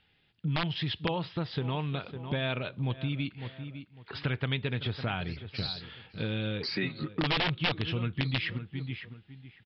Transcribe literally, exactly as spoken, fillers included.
non si sposta se non per motivi strettamente necessari. Cioè, eh, sì. Lo vedo anch'io che sono il più indisciplinato.